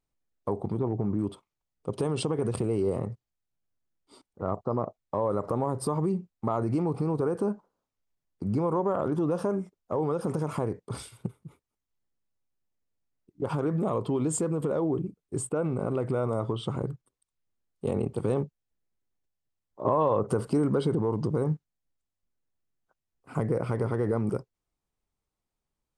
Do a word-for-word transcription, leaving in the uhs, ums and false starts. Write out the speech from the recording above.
او كمبيوتر بكمبيوتر، فبتعمل شبكه داخليه يعني. لعبتها مع اه لعبتها مع واحد صاحبي بعد جيم واثنين وثلاثه. الجيم الرابع لقيته دخل، اول ما دخل دخل حارب. يحاربني على طول، لسه يا ابني في الاول استنى، قال لك لا انا هخش حارب. يعني انت فاهم. اه التفكير البشري برضه فاهم. حاجه حاجه حاجه جامده.